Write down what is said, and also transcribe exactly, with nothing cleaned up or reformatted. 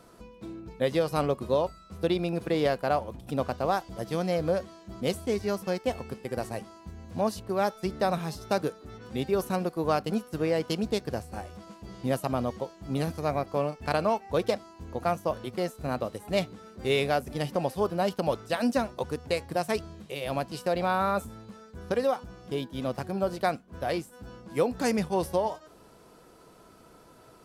ラジオさんろくごストリーミングプレイヤーからお聞きの方はラジオネームメッセージを添えて送ってください。もしくはツイッターのハッシュタグレディオさんろくご宛てにつぶやいてみてください。皆様のこ皆様からのご意見ご感想リクエストなどですね、映画好きな人もそうでない人もじゃんじゃん送ってください。えー、お待ちしております。それではケイティの匠の時間だいよんかいめ放送